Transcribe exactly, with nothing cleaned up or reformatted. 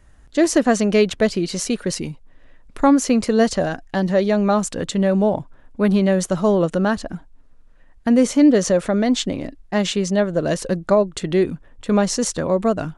Joseph has engaged Betty to secrecy, promising to let her and her young master to know more when he knows the whole of the matter. And this hinders her from mentioning it, as she is nevertheless agog to do, to my sister or brother.